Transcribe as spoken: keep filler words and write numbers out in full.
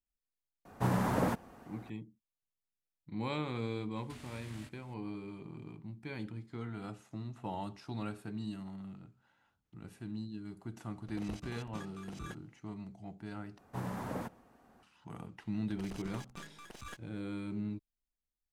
Ok. Moi, euh, bah, un peu pareil. Mon père, euh, mon père, il bricole à fond. Enfin, toujours dans la famille, hein. Dans la famille, euh, côté, enfin, côté de mon père, euh, tu vois, mon grand-père, il- voilà, tout le monde est bricoleur. Euh,